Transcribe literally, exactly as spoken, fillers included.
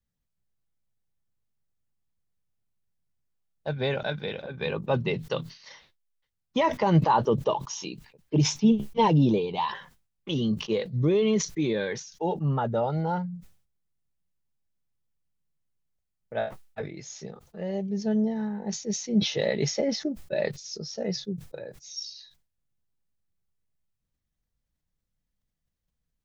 È vero, è vero, è vero, va detto. Chi ha cantato Toxic? Cristina Aguilera, Pink, Britney Spears o Madonna? Bravissimo. Eh, bisogna essere sinceri, sei sul pezzo, sei sul pezzo.